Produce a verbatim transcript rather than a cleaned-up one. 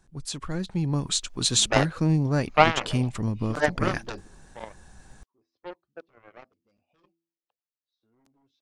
What surprised me most was a sparkling light which came from above the bat.